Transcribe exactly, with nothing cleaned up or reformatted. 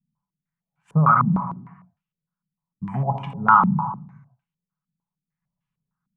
Förord. Vårt land.